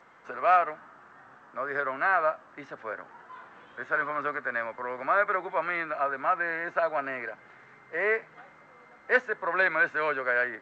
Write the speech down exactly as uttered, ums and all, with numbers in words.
Observaron, no dijeron nada y se fueron. Esa es la información que tenemos. Pero lo que más me preocupa a mí, además de esa agua negra, es ese problema, ese hoyo que hay ahí.